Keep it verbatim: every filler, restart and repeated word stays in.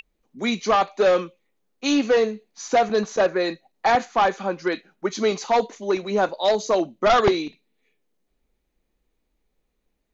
we dropped them even seven and seven at five hundred, which means hopefully we have also buried